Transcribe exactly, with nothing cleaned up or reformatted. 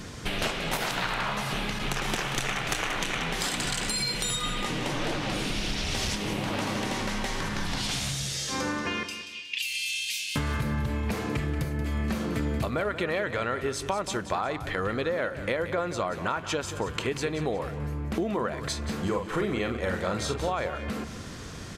American Air Gunner is sponsored by Pyramyd Air. Air guns are not just for kids anymore. Umarex, your premium airgun supplier.